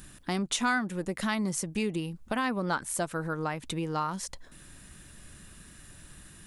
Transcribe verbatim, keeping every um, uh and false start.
I am charmed with the kindness of beauty, but I will not suffer her life to be lost.